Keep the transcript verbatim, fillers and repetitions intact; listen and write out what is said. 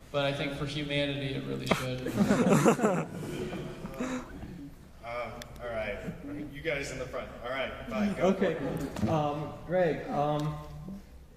But I think for humanity, it really should. um, all right. You guys in the front. All right. Bye. Go. Okay. Um, Greg, um,